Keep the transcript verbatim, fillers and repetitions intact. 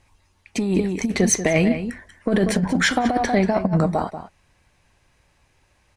Die Thetis Bay wurde zum Hubschrauberträger umgebaut.